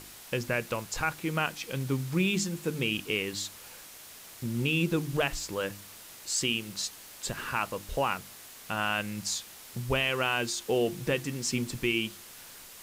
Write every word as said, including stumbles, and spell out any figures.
as their Dontaku match, and the reason for me is neither wrestler seemed to have a plan, and whereas, or there didn't seem to be